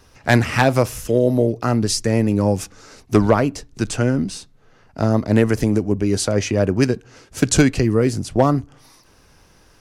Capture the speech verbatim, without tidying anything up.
and have a formal understanding of the rate, the terms, um, and everything that would be associated with it for two key reasons. One,